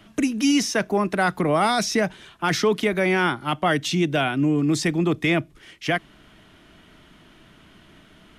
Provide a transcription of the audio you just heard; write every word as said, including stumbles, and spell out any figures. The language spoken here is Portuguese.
preguiça contra a Croácia, achou que ia ganhar a partida no, no segundo tempo, já